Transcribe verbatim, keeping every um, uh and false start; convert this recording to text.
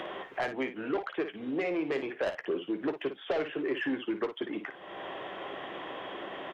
And we've looked at many, many factors. We've looked at social issues, we've looked at economic